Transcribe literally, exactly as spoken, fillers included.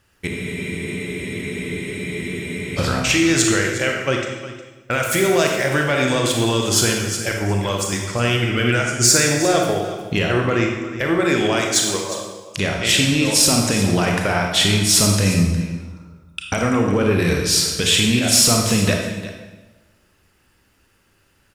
She is great. Like, and I feel like everybody loves Willow the same as everyone loves The Acclaimed. Maybe not at the same level. Yeah. Everybody, everybody likes Willow. Yeah. And she needs something like that. She needs something. I don't know what it is, but she needs yeah. something to